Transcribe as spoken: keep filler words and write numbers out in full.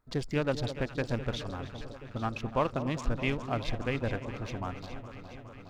Gestió dels aspectes del personal, donant suport administratiu al Servei de Recursos Humans.